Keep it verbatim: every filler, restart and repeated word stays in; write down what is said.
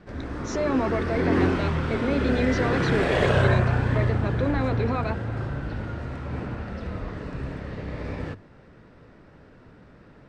See omakorda ei tähenda, et neid inimesi oleks juurde tekkinud, vaid et nad tunnevad üha vähem